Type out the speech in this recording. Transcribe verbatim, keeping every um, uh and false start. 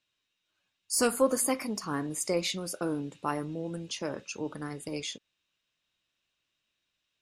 So for the second time the station was owned by a Mormon church organization.